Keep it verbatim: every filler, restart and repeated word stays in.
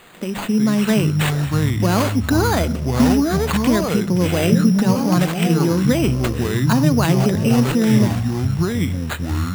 They see my rate. Well, good. You want to scare people away who don't want to pay your rate. Otherwise, you're answering the